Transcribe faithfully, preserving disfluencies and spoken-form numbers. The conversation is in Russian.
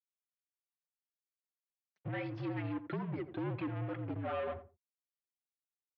Найди на ютубе Дудина Маргинала.